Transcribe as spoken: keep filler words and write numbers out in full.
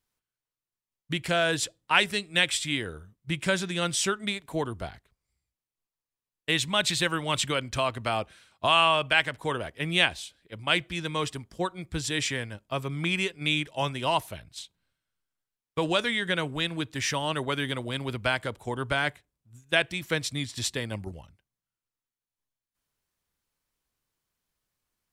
Because I think next year, because of the uncertainty at quarterback, as much as everyone wants to go ahead and talk about, uh, backup quarterback, and yes, it might be the most important position of immediate need on the offense. But whether you're going to win with Deshaun or whether you're going to win with a backup quarterback, that defense needs to stay number one.